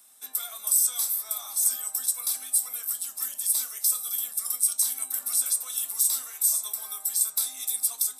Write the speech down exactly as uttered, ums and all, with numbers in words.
Better myself, uh, see I reach my limits whenever you read these lyrics. Under the influence of gin, I've been possessed by evil spirits. I don't wanna be sedated, intoxicated.